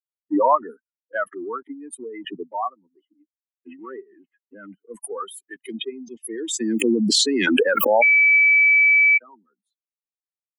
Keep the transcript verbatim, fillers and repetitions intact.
The auger, after working its way to the bottom of the heap, is raised, and, of course, it contains a fair sample of the sand at all downwards.